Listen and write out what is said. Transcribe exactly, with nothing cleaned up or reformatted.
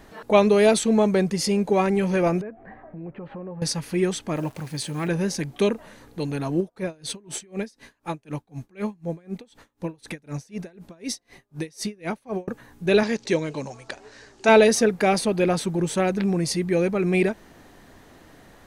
Cuando ya suman veinticinco años de Bandet, muchos son los desafíos para los profesionales del sector, donde la búsqueda de soluciones ante los complejos momentos por los que transita el país decide a favor de la gestión económica. Tal es el caso de la sucursal del municipio de Palmira,